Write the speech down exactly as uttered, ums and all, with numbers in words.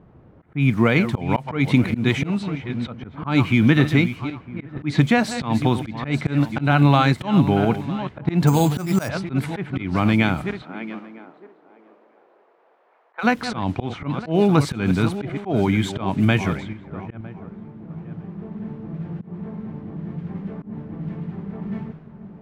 feed rate or operating conditions such as high humidity, we suggest samples be taken and analysed on board at intervals of less than fifty running hours. Collect samples from all the cylinders before you start measuring.